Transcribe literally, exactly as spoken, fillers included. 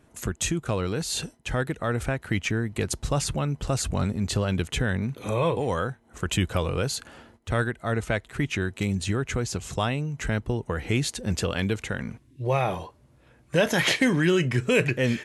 For two colorless, target artifact creature gets plus one, plus one until end of turn. Oh. Or, for two colorless, target artifact creature gains your choice of flying, trample, or haste until end of turn. Wow. That's actually really good. And